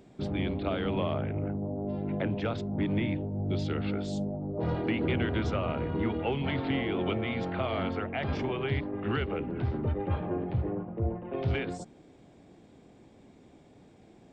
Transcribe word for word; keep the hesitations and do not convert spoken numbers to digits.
the entire line. And just beneath the surface, the inner design you only feel when these cars are actually driven. This